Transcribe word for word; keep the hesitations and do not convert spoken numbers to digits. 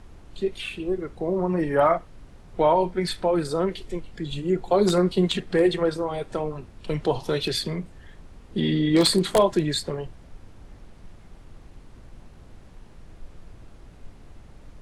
o que, que chega, como manejar, qual o principal exame que tem que pedir, qual exame que a gente pede, mas não é tão, tão importante assim. E eu sinto falta disso também.